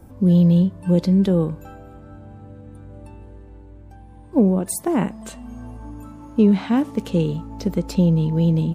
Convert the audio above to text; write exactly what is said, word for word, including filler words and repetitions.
Weenie wooden door. What's that? You have the key to the teeny weeny